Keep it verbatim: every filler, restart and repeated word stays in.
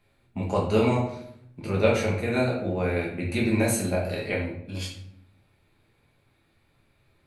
مقدمة، introduction كده، وبتجيب الناس اللي يعني اللي